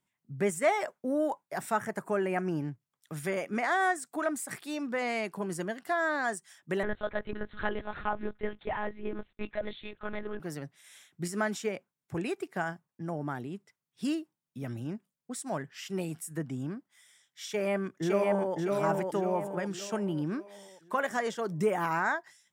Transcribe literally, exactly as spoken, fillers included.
בזה הוא הפך את הכל לימין, ומאז כולם משחקים בכל מיני מרכז, בלנסות להתאים את עצמך לרחב יותר, כי אז יהיה מספיק אנשים, כל מיני דברים כזה. בזמן שפוליטיקה נורמלית היא ימין ושמאל, שני צדדים, שהם לא רע וטוב, הם שונים, כל אחד יש לו דעה,